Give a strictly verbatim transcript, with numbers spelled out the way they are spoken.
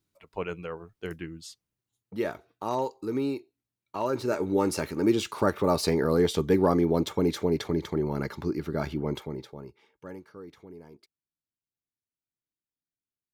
to put in their their dues. Yeah, I'll let me I'll answer that in one second. Let me just correct what I was saying earlier. So Big Ramy won twenty twenty, twenty twenty-one. I completely forgot he won twenty twenty. Brandon Curry twenty nineteen.